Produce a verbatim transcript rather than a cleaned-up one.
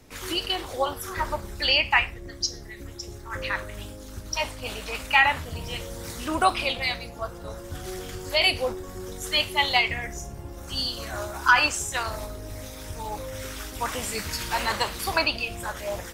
We can also have a play time with the children, which is not happening. Chess खेल लीजिए, carrom खेल लीजिए, ludo खेल रहे हैं अभी बहुत लोग. Very good. Snakes and ladders, the uh, ice. Uh, oh, what is it? Another. So many games are there.